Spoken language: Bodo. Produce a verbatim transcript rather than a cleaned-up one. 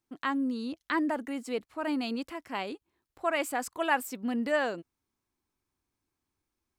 आंनि आन्डारग्रेजुएट फरायनायनि थाखाय फरायसा स्कलारशिप मोनदों।